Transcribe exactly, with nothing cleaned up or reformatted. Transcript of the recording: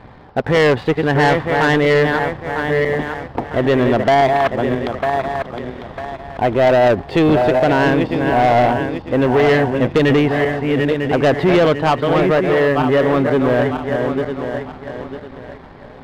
a pair of six and a half Pioneers, and then in the back, I got uh, two six by nines uh, in the rear, Infinities. I've got two yellow tops, one's right there, and the other one's in the...